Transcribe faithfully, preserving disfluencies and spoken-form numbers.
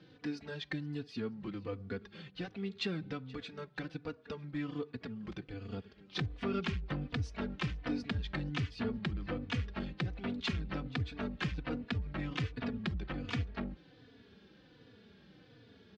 Ты знаешь, конец, я буду богат. Я отмечаю добычу на карте, потом беру, это буду пират. Чек воробей, компас на карте. Ты знаешь, конец, я буду богат. Я отмечаю добычу на карте, потом беру, это буду пират.